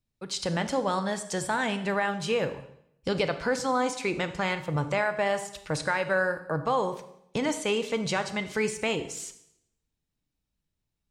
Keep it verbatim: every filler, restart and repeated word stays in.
approach to mental wellness designed around you. You'll get a personalized treatment plan from a therapist, prescriber, or both in a safe and judgment-free space.